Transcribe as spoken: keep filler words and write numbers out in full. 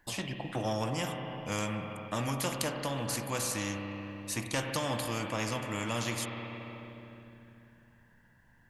Ensuite, du coup, pour en revenir, euh, un moteur quatre temps, donc c'est quoi? C'est c'est quatre temps entre, par exemple, l'injection